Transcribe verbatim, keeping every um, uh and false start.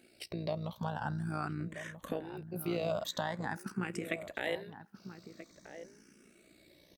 dann nochmal anhören. Komm, wir steigen einfach mal direkt ein.